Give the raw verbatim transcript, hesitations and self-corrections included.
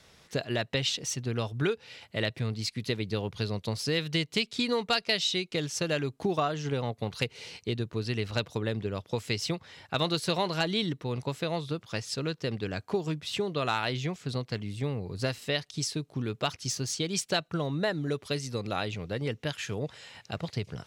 La pêche, c'est de l'or bleu. Elle a pu en discuter avec des représentants C F D T qui n'ont pas caché qu'elle seule a le courage de les rencontrer et de poser les vrais problèmes de leur profession avant de se rendre à Lille pour une conférence de presse sur le thème de la corruption dans la région, faisant allusion aux affaires qui secouent le Parti socialiste, appelant même le président de la région, Daniel Percheron, à porter plainte.